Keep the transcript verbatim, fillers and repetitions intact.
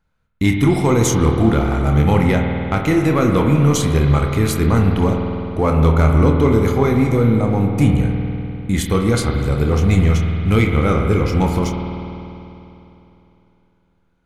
Y trújole su locura a la memoria aquel de Valdovinos y del marqués de Mantua, cuando Carloto le dejó herido en la Montiña, historia sabida de los niños, no ignorada de los mozos,